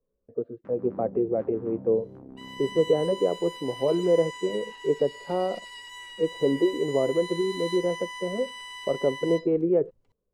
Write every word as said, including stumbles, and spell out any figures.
कुछ उस तरह की पार्टीज़ वार्टीज़ हुई तो इसमें क्या है ना कि आप उस माहौल में रह के एक अच्छा एक हेल्दी एनवायरनमेंट भी में भी रह सकते हैं और कंपनी के लिए